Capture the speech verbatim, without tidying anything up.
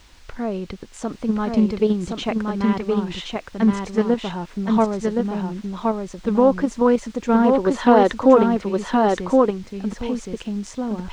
prayed that something might intervene to check the mad rush and to deliver her from the horrors of the moment. The raucous voice of the driver was heard calling was heard calling to his horses, and the pace became slower.